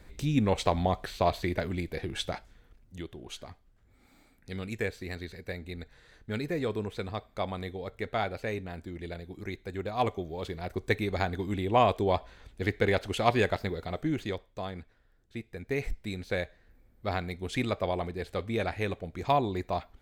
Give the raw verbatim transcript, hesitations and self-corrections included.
kiinnosta maksaa siitä ylitehystä jutusta. Ja me on itse siihen siis etenkin, me on itse joutunut sen hakkaamaan niinku oikein päätä seinään tyylillä niinku yrittäjyyden alkuvuosina, että kun teki vähän niinku ylilaatua, ja sitten periaatteessa kun se asiakas niinku ekana pyysi jotain, sitten tehtiin se vähän niinku sillä tavalla, miten sitä on vielä helpompi hallita,